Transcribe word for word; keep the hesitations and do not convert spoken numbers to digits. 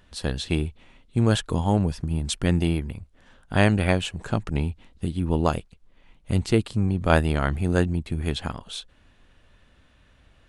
says he, you must go home with me and spend the evening. I am to have some company that you will like. And taking me by the arm, he led me to his house.